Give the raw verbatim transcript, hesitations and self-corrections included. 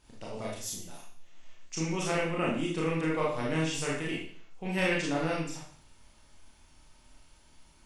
했다고 밝혔습니다. 중부사령부는 이 드론들과 관련 시설들이 홍해를 지나는